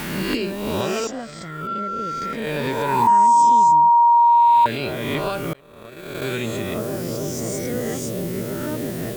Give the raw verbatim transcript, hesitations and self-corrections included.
వివరించింది.